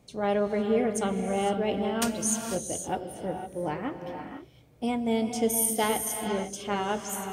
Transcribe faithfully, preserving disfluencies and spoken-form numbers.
It's right over here. It's on red right now. Just flip it up for black. And then to set your tabs